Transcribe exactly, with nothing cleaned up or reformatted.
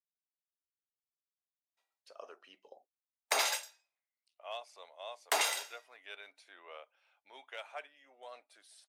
to other people. Awesome, awesome. We'll definitely get into uh, Mooka. How do you want to